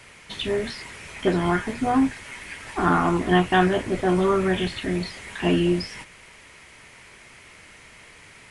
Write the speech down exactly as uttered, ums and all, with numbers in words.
registers doesn't work as well. Um, and I found that with the lower registers, I use